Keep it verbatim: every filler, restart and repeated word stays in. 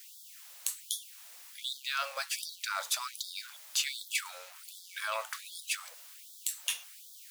Dyango ma cwinyi tar con tye ocung neno tung i cuk.